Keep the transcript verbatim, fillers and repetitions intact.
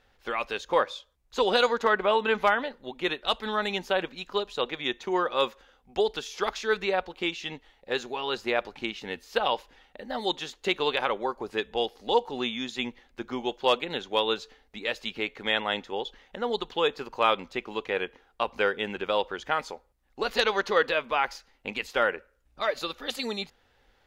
throughout this course. So we'll head over to our development environment. We'll get it up and running inside of Eclipse. I'll give you a tour of both the structure of the application as well as the application itself, and then we'll just take a look at how to work with it both locally using the Google plugin as well as the S D K command line tools, and then we'll deploy it to the cloud and take a look at it up there in the developer's console. Let's head over to our dev box and get started. All right, so the first thing we need